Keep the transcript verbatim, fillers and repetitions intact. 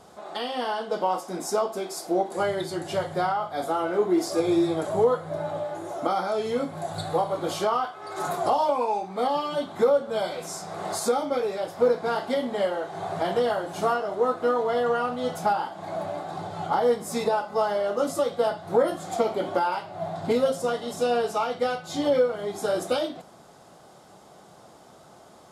And the Boston Celtics, four players are checked out as Anunoby stays in the court. Mahelyu, up with the shot. Oh my goodness! Somebody has put it back in there, and they are trying to work their way around the attack. I didn't see that play. It looks like that Bridge took it back. He looks like he says, I got you, and he says, thank you.